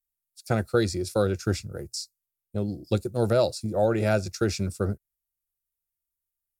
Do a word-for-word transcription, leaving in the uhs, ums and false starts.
It's kind of crazy as far as attrition rates. You know, look at Norvell's. He already has attrition from